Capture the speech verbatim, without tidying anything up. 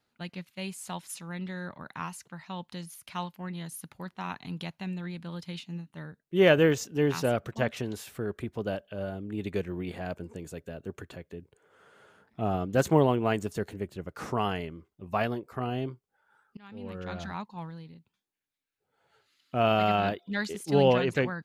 Like if they self-surrender or ask for help, does California support that and get them the rehabilitation that they're Yeah, there's there's asking uh, for? protections for people that um, need to go to rehab and things like that. They're protected. Um, that's more along the lines if they're convicted of a crime, a violent crime. No, I mean like or drugs uh, or alcohol related. Like if uh, a nurse is it- stealing well, drugs if at it work,